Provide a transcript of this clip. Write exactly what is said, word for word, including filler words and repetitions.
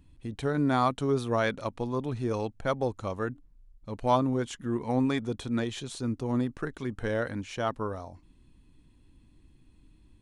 He turned now to his right up a little hill, pebble-covered, upon which grew only the tenacious and thorny prickly pear and chaparral.